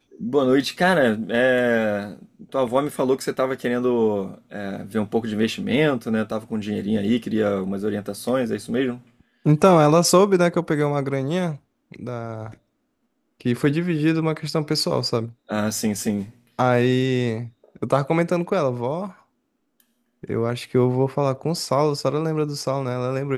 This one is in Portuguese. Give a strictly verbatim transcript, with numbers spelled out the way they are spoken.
Boa noite, cara. É, tua avó me falou que você estava querendo é, ver um pouco de investimento, né? Tava com um dinheirinho aí, queria umas orientações, é isso mesmo? Então, ela soube, né, que eu peguei uma graninha da... que foi dividido uma questão pessoal, sabe? Ah, sim, sim. Aí eu tava comentando com ela, vó, eu acho que eu vou falar com o Saulo. A senhora lembra do Saulo, né? Ela lembra